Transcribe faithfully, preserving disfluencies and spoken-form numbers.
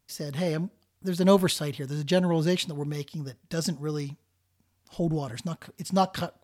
said, hey, I'm, there's an oversight here. There's a generalization that we're making that doesn't really hold water. It's not, it's not